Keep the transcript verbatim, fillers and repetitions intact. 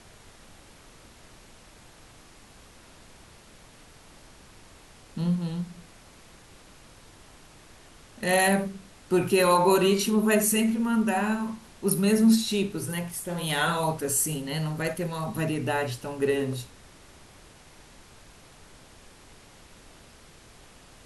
Uhum. É, porque o algoritmo vai sempre mandar os mesmos tipos, né, que estão em alta, assim, né? Não vai ter uma variedade tão grande.